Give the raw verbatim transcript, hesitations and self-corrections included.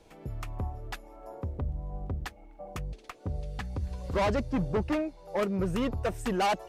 project की booking और मजीद तफसीलात